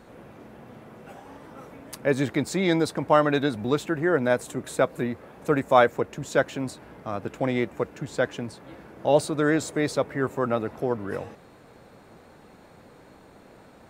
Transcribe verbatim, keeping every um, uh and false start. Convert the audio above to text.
As you can see in this compartment, it is blistered here, and that's to accept the thirty-five foot two sections, uh, the twenty-eight foot two sections. Also, there is space up here for another cord reel.